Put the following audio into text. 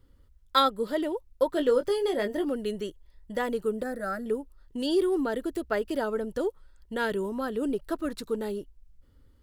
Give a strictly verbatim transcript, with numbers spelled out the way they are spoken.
ఆ గుహలో ఒక లోతైన రంధ్రం ఉండింది, దాని గుండా రాళ్ళు, నీరు మరుగుతూ పైకి రావడంతో నా రోమాలు నిక్కపొడుచుకున్నాయి.